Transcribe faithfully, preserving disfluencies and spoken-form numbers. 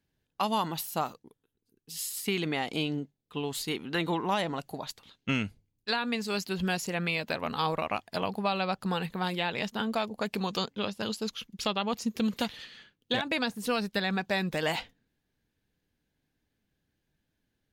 avaamassa silmiä inklusiiv... niin kuin laajemmalle kuvastolle. Mm. Lämmin suositus myös sille Mia Tervon Aurora-elokuvalle, vaikka mä oon ehkä vähän jäljestänkaan, kun kaikki muut on suositellut joskus sata vuotta sitten, mutta lämpimästi suosittelemme Pentele.